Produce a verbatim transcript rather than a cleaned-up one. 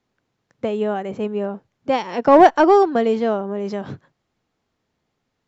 that year that same year then I got I go Malaysia Malaysia